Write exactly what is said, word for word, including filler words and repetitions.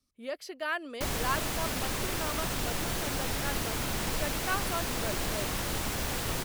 यक्षगानमे रागसँ मट्टू नामक मधुर संरचना सब सदिकासँ जुड़ल छै।